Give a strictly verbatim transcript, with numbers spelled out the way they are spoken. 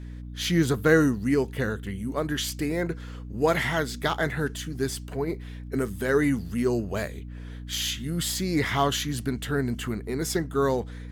She is a very real character. You understand what has gotten her to this point in a very real way. You see how she's been turned into an innocent girl